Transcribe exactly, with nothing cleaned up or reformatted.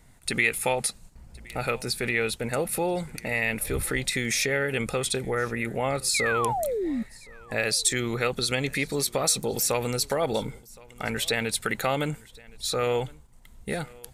to be at fault. I hope this video has been helpful, and feel free to share it and post it wherever you want so as to help as many people as possible with solving this problem. I understand it's pretty common, so yeah.